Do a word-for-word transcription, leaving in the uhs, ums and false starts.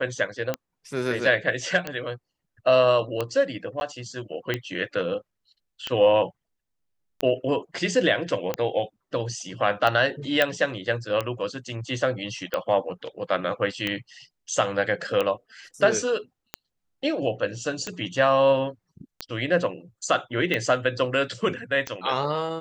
分享先哦。是是是，再来看一下你们。呃，我这里的话，其实我会觉得说，我我其实两种我都我都喜欢。当然，一样像你这样子哦，如果是经济上允许的话，我都我当然会去上那个课咯。但是是因为我本身是比较属于那种三有一点三分钟热度的那种人，啊